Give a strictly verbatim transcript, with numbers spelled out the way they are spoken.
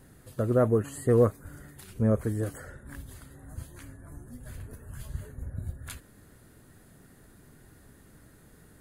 Тогда больше всего мед идет.